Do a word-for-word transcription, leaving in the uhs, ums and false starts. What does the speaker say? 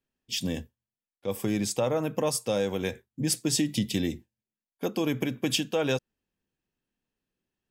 Кафе и рестораны простаивали, без посетителей, которые предпочитали